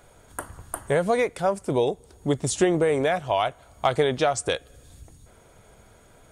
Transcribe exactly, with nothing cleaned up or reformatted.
Now if I get comfortable with the string being that height, I can adjust it.